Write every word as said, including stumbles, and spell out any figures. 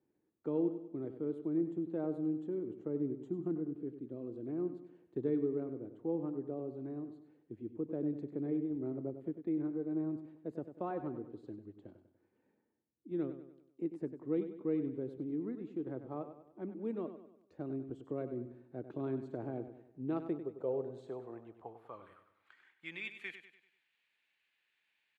Gold, when I first went in two thousand two, it was trading at two hundred fifty dollars an ounce. Today we're around about twelve hundred dollars an ounce. If you put that into Canadian, around about fifteen hundred dollars an ounce, that's a five hundred percent return. You know, it's a great, great investment. You really should have heart. I mean, we're not telling, prescribing our clients to have nothing but gold and silver in your portfolio. You need fifty.